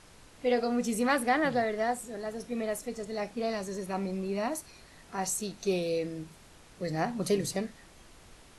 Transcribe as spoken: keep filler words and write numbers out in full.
Pero con muchísimas ganas, la verdad. Son las dos primeras fechas de la gira y las dos están vendidas. Así que, pues nada, mucha ilusión.